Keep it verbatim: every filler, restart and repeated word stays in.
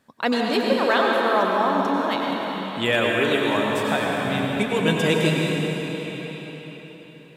I mean, they've been around for a long time. Yeah, really long time. I mean, people have been taking